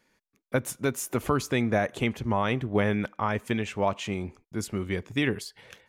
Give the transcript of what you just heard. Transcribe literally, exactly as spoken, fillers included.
That's that's the first thing that came to mind when I finished watching this movie at the theaters.